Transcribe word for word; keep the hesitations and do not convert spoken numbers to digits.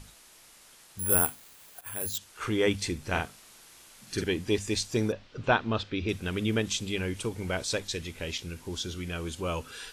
that has created that to be this this thing that that must be hidden. I mean, you mentioned, you know, talking about sex education, of course, as we know as well,